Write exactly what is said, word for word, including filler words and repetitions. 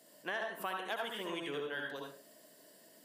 Net and find everything we do at Nerdbly.